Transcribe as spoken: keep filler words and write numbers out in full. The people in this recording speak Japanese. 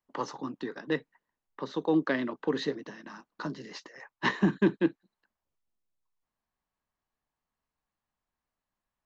パソコンっていうかね、パソコン界のポルシェみたいな感じでしたよ。